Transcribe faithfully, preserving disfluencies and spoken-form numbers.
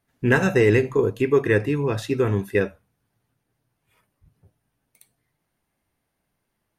Nada de elenco o equipo creativo ha sido anunciado.